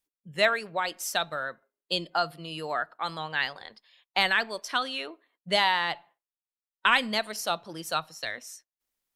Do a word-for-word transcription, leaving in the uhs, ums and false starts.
very white suburb in of New York on Long Island. And I will tell you that I never saw police officers